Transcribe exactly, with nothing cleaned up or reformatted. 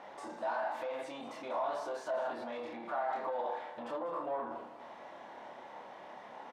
that fancy. To be honest, this setup is made to be practical and to look more